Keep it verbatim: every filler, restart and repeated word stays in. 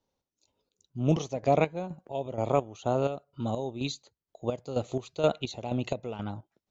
Murs de càrrega, obra arrebossada, maó vist, coberta de fusta i ceràmica plana.